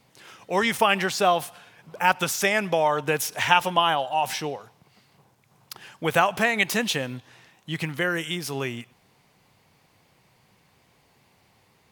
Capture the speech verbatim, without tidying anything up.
Or you find yourself at the sandbar that's half a mile offshore. Without paying attention, you can very easily